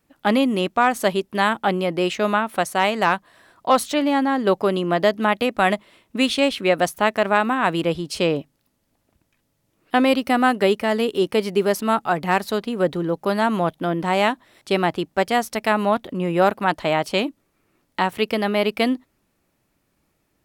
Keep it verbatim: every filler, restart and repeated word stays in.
અને નેપાળ સહિતના અન્ય દેશોમાં ફસાયેલા ઓસ્ટ્રેલિયાના લોકોની મદદ માટે પણ વિશેષ વ્યવસ્થા કરવામાં આવી રહી છે. અમેરિકામાં ગઈકાલે એક જ દિવસમાં અઢારસોથી વધુ લોકોના મોત નોંધાયા, જેમાંથી પચાસ ટકા મોત ન્યૂયોર્કમાં થયા છે. African American